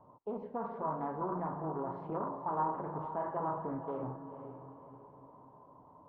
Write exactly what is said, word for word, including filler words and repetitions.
És bessona d'una població a l'altre costat de la frontera.